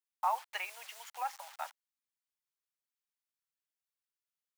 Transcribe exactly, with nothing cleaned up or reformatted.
ao treino de musculação, sabe?